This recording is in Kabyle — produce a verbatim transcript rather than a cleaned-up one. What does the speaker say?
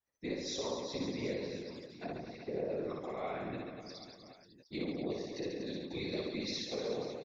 deg ṣṣut timedyazt am tekra ameqqran, yemmut-d deg wid akk yessefrawen.